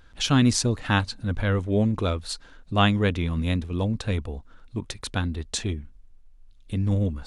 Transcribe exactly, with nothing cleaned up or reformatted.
A shiny silk hat and a pair of worn gloves, lying ready on the end of a long table, looked expanded too. Enormous.